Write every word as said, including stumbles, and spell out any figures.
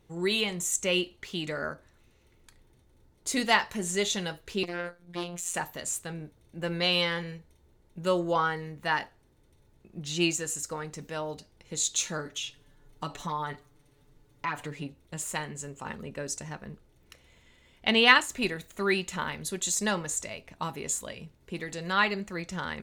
reinstate Peter to that position of Peter being Cephas, the, the man, the one that Jesus is going to build his church upon after he ascends and finally goes to heaven. And he asked Peter three times, which is no mistake, obviously. Peter denied him three times.